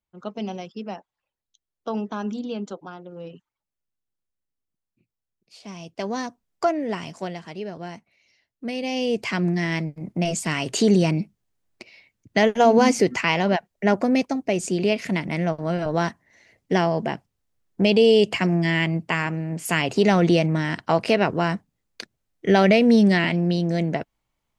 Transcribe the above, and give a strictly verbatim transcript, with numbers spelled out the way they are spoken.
มันก็เป็นอะไรที่แบบตรงตามที่เรียนจบมาเลยใช่แต่ว่าก็หลายคนแหละค่ะที่แบบว่าไม่ได้ทำงานในสายที่เรียนแล้วเราว่าสุดอืมท้ายเราแบบเราก็ไม่ต้องไปซีเรียสขนาดนั้นหรอกว่าแบบว่าเราแบบไม่ได้ทำงานตามสายที่เราเรียนมาเอาแค่แบบว่าเราได้มีงานมีเงินแบบ